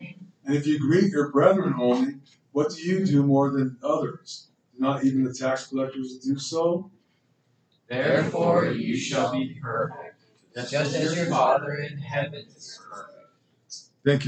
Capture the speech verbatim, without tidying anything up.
And if you greet your brethren only, what do you do more than others? Do not even the tax collectors do so? Therefore you shall be perfect, just as your Father in heaven is perfect. Thank you.